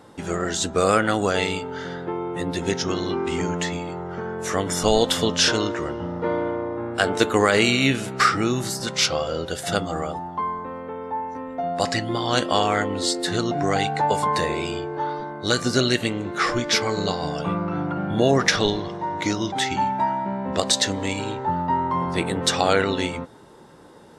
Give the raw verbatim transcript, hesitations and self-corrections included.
Rivers burn away individual beauty from thoughtful children, and the grave proves the child ephemeral. But in my arms till break of day, let the living creature lie, mortal, guilty, but to me the entirely